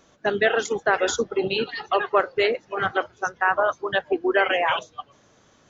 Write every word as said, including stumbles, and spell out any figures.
També resultava suprimit el quarter on es representava una figura real.